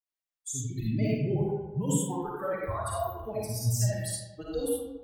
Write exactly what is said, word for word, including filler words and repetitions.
So you can make more. Most corporate credit cards offer points as incentives, but those